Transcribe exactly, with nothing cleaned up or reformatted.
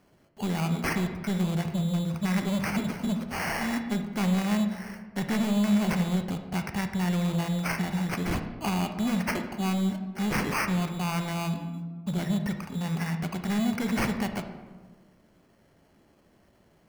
olyan szép közélet, mint mondjuk nálunk, hogy talán, de nagyon nehezen jutottak tápláló élelmiszerhez is. A piacokon elsősorban ugye a hűtők nem álltak a rendelkezésre, tehát a